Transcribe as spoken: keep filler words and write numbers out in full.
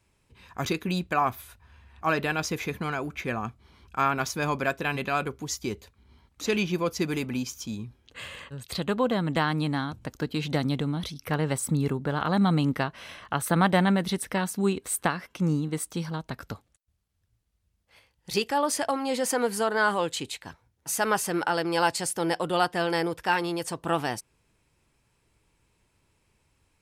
A řekl jí plav, ale Dana se všechno naučila a na svého bratra nedala dopustit. Celý život si byli blízcí. Středobodem Dánina, tak totiž Daně doma říkali vesmíru, byla ale maminka a sama Dana Medřická svůj vztah k ní vystihla takto. Říkalo se o mně, že jsem vzorná holčička. Sama jsem ale měla často neodolatelné nutkání něco provést.